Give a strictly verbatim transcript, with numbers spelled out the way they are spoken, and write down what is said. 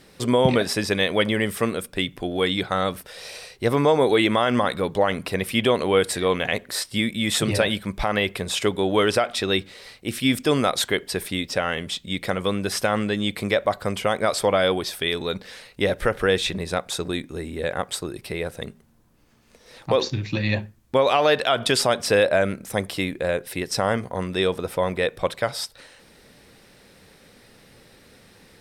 moments, yeah. isn't it, when you're in front of people where you have you have a moment where your mind might go blank, and if you don't know where to go next, you you sometimes yeah. you can panic and struggle, whereas actually if you've done that script a few times, you kind of understand and you can get back on track. That's what I always feel. And yeah, preparation is absolutely uh, absolutely key, I think. Well, absolutely, yeah. Well, Aled, I'd just like to um, thank you uh, for your time on the Over the Formgate podcast.